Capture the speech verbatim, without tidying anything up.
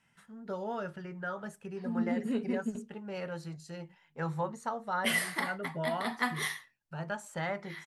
Fundou. Eu falei, não, mas querida, mulheres e crianças primeiro, a gente, eu vou me salvar, eu vou entrar no bote, vai dar certo.